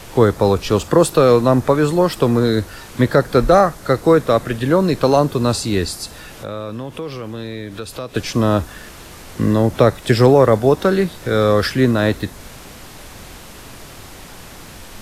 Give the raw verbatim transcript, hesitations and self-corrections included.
Такое получилось. Просто нам повезло, что мы, мы как-то, да, какой-то определенный талант у нас есть. Но тоже мы достаточно, ну так, тяжело работали, шли на эти